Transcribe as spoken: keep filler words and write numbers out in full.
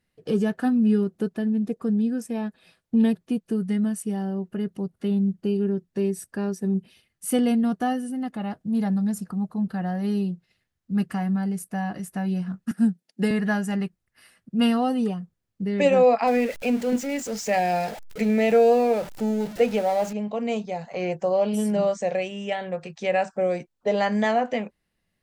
ella cambió totalmente conmigo, o sea, una actitud demasiado prepotente, grotesca, o sea, m- se le nota a veces en la cara mirándome así como con cara de me cae mal esta, esta vieja, de verdad, o sea, le, me odia, de verdad. Pero, a ver, entonces, o sea, primero tú te llevabas bien con ella, eh, todo Sí. lindo, se reían, lo que quieras, pero de la nada te